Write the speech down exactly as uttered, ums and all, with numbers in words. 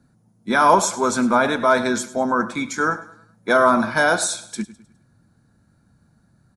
Jauss was invited by his former teacher, Gerhard Hesse, to